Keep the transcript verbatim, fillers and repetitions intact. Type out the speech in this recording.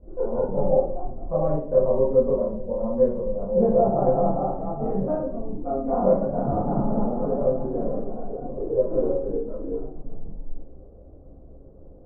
たまに来たサボ君とかにこう何メートルかそういう感じでやってるっていう感じです。